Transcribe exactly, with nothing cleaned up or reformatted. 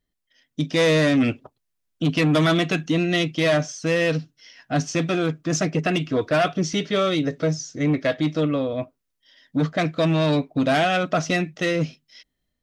y que, y que normalmente tiene que hacer, ah, siempre piensan que están equivocados al principio y después en el capítulo buscan cómo curar al paciente